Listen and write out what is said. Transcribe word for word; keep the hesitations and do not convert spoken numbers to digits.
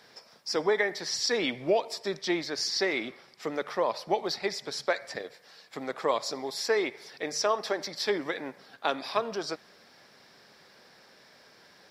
So we're going to see, what did Jesus see from the cross? What was his perspective from the cross? And we'll see in Psalm twenty-two, written um, hundreds of